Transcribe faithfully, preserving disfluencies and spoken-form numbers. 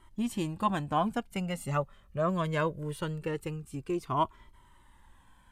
以前國民黨執政嘅時候，兩岸有互信嘅政治基礎。